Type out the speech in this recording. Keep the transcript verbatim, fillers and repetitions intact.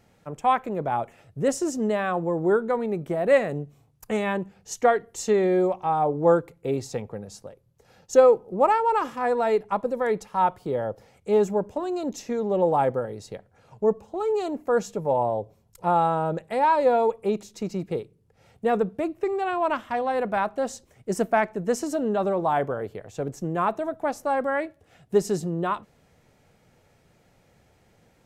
I'm talking about. This is now where we're going to get in and start to uh, work asynchronously. So what I want to highlight up at the very top here is we're pulling in two little libraries here. We're pulling in, first of all, um, A I O H T T P. Now the big thing that I want to highlight about this is the fact that this is another library here. So it's not the request library. This is not